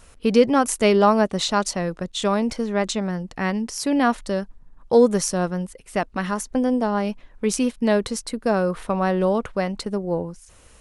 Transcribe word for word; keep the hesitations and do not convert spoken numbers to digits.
He did not stay long at the chateau, but joined his regiment, and, soon after, all the servants, except my husband and I, received notice to go, for my lord went to the wars.